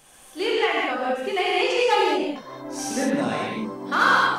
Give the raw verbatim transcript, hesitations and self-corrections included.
Slim line covers की नई range निकाली है। Slim line? हाँ,